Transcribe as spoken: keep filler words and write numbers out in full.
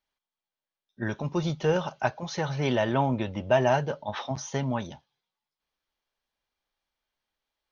Le compositeur a conservé la langue des ballades en français moyen.